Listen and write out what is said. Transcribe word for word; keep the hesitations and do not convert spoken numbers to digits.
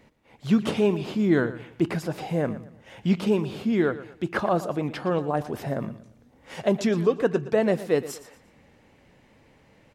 You came here because of him. You came here because of eternal life with him. And to look at the benefits